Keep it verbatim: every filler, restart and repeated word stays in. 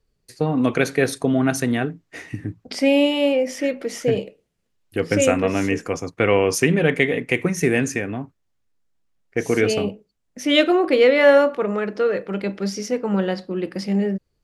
¿Esto no crees que es como una señal? Sí, sí, pues sí. Yo Sí, pensando, ¿no? En pues mis cosas, pero sí, mira, qué, qué coincidencia, ¿no? Qué curioso. sí. Sí, yo como que ya había dado por muerto de, porque pues hice como las publicaciones